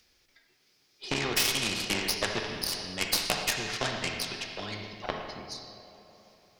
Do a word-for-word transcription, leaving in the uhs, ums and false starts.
He or she hears evidence and makes factual findings which bind the parties.